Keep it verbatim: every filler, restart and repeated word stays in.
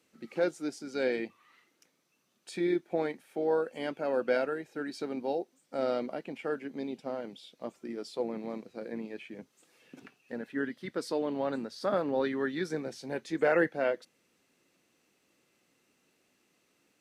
because this is a two point four amp hour battery, thirty-seven volt, um, I can charge it many times off the uh, Sol-In-One without any issue. And if you were to keep a Sol-In-One in the sun while you were using this and had two battery packs,